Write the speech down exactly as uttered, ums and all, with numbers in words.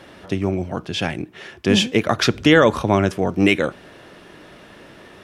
de jongen hoort te zijn. Dus mm-hmm. ik accepteer ook gewoon het woord nigger.